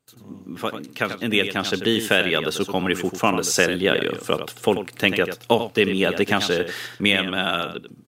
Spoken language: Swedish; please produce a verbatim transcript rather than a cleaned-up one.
en del kanske blir färgade, så kommer det fortfarande sälja ju, för att folk tänker att oh, det är mer, det kanske är mer med